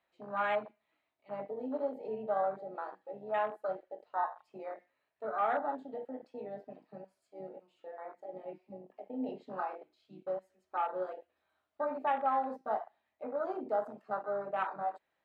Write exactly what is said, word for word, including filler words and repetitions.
ride, and I believe it is eighty dollars a month, but he has like the top tier. There are a bunch of different tiers when it comes to insurance. I know you can, I think Nationwide, the cheapest is probably like forty-five dollars, but it really doesn't cover that much.